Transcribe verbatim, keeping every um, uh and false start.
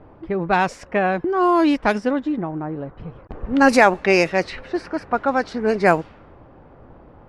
kiełbaskę, no i tak z rodziną najlepiej. Na działkę jechać, wszystko spakować się na działkę.